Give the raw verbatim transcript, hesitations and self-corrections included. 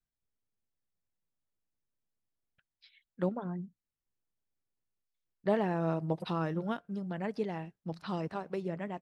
Đúng rồi, đó là một thời luôn á, nhưng mà nó chỉ là một thời thôi, bây giờ nó đã